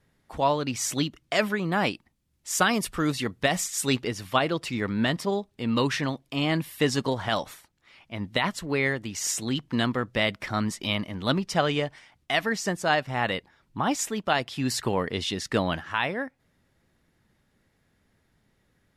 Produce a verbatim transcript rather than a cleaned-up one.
quality sleep every night. Science proves your best sleep is vital to your mental, emotional, and physical health. And that's where the Sleep Number bed comes in. And let me tell you, ever since I've had it, my sleep I Q score is just going higher